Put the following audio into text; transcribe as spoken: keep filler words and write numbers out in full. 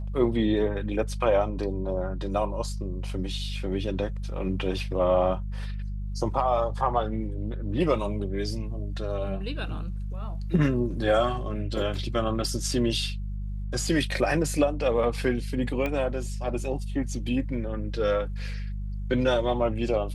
irgendwie äh, die letzten paar Jahren den, äh, den Nahen Osten für mich, für mich entdeckt. Und ich war so ein paar, paar Mal im, im Libanon gewesen. Und Im äh, Libanon, wow. ja, und äh, Libanon ist ein ziemlich, ist ein ziemlich kleines Land, aber für, für die Größe hat es, hat es echt viel zu bieten. Und äh, bin da immer mal wieder.